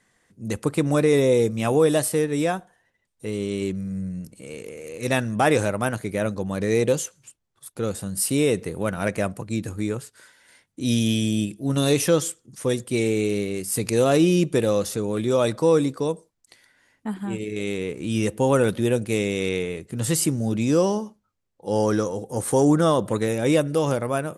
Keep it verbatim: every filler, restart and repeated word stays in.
Después que muere mi abuela sería, eh, mm, eh, eran varios hermanos que quedaron como herederos, creo que son siete, bueno, ahora quedan poquitos vivos. Y uno de ellos fue el que se quedó ahí, pero se volvió alcohólico. Ajá. Eh, y después, bueno, lo tuvieron que, que no sé si murió o, lo- o fue uno, porque habían dos hermanos,